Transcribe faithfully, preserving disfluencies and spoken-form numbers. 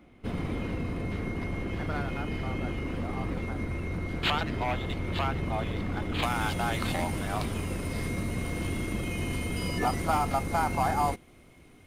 ไม่เป็นไรหรอกครับรอแบบเดี๋ยวเอาเดี๋ยวไปฟาดคออยู่ดิฟาดคออยู่ดิฟาได้ของแล้วรับทราบรับทราบขอให้เอา